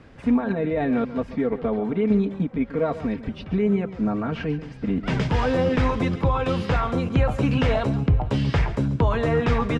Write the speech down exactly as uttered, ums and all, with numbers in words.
максимально реальную атмосферу того времени и прекрасное впечатление на нашей встрече. Оля любит Колю с давних детских лет. Оля любит